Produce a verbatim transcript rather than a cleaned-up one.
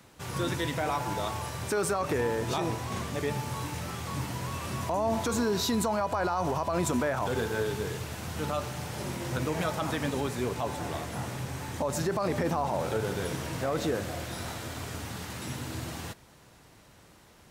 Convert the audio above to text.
这是给你拜拉虎的、啊，这个是要给拉虎那边。哦，就是信众要拜拉虎，他帮你准备好。对对对对对，就他很多庙他们这边都会只有套组啦。哦，直接帮你配套好了。对对对，了解。